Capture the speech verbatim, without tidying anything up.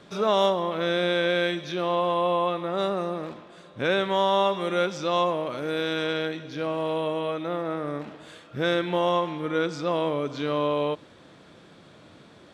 رضا ای جانم، امام رضا ای جانم، امام رضا جان.